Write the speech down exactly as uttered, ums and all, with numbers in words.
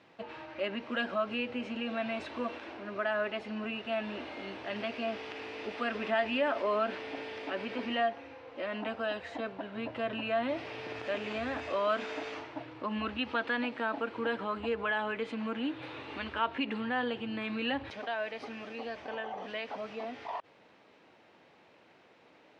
ये भी कुड़क हो गई थी, इसलिए मैंने इसको बड़ा व्हाइट मुर्गी के अंडे के ऊपर बिठा दिया और अभी तो फिलहाल अंडे को एक्सेप्ट भी कर लिया है कर लिया है और वो मुर्गी पता नहीं कहाँ पर कुड़क हो गई है, बड़ा व्हाइट मुर्गी। मैंने काफ़ी ढूंढा लेकिन नहीं मिला। छोटा व्हाइट मुर्गी का कलर ब्लैक हो गया है।